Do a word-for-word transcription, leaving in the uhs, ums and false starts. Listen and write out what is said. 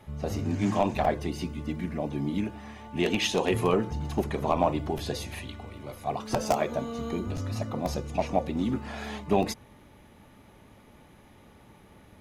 Ça, c'est une, une grande caractéristique du début de l'an deux mille. Les riches se révoltent, ils trouvent que vraiment les pauvres, ça suffit, quoi. Il va falloir que ça s'arrête un petit peu parce que ça commence à être franchement pénible. Donc,